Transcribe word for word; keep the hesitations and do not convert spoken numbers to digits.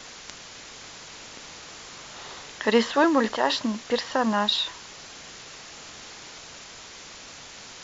рисуй мультяшный персонаж